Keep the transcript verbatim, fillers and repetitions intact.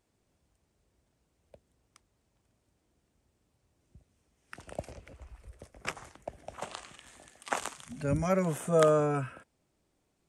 The amount of uh,